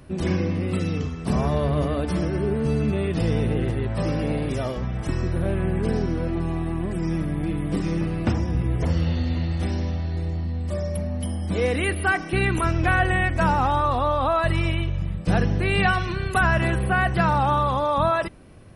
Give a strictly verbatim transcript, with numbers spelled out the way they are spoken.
आज मेरे पिया घर तेरी सखी मंगल गाओरी धरती अंबर सजाओ।